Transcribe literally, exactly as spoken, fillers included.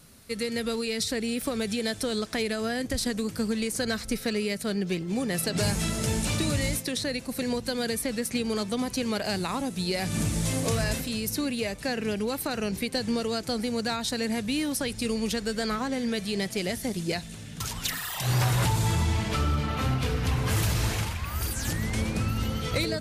النبوي الشريف ومدينة القيروان تشهد ككل سنة احتفاليات بالمناسبة. تونس تشارك في المؤتمر السادس لمنظمة المرأة العربية. وفي سوريا كر وفر في تدمر وتنظيم داعش الإرهابي يسيطر مجددا على المدينة الأثرية.